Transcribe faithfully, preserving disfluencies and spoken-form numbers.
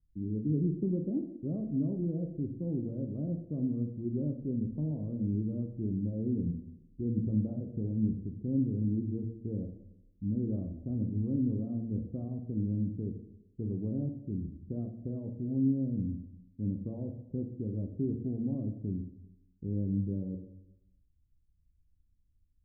Have you still with that? Well, no, we actually sold that. Last summer, we left in the car, and we left in May, and didn't come back till almost September, and we just uh, made a kind of ring around the south and then to, to the west and South California and, and across. It took about three or four months, and, and uh,